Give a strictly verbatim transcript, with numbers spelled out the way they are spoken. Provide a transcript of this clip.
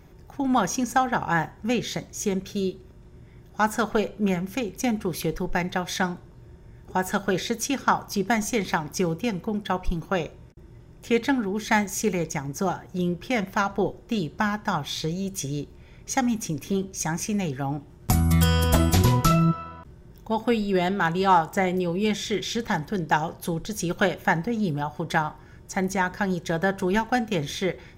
库莫性骚扰案未审先批。华测会免费建筑学徒班招生。华测会十七号举办线上酒店工招聘会。铁证如山系列讲座影片发布第八到十一集。下面请听详细内容。国会议员马里奥在纽约市史坦顿岛组织集会，反对疫苗护照。参加抗议者的主要观点是